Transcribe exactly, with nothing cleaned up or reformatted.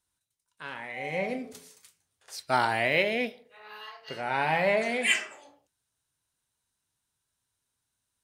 Eins, zwei, drei.